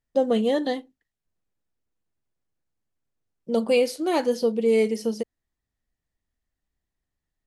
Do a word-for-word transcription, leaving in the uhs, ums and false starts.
Da manhã, né? Não conheço nada sobre ele, só sei.